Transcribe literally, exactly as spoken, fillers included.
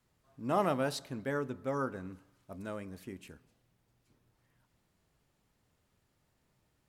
None of us can bear the burden of knowing the future.